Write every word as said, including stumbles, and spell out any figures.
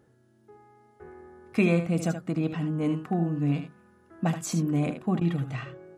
그의 대적들이 받는 보응을 마침내 보리로다.